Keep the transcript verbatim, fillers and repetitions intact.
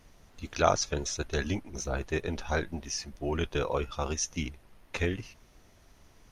Die Glasfenster der linken Seite enthalten die Symbole der Eucharistie: Kelch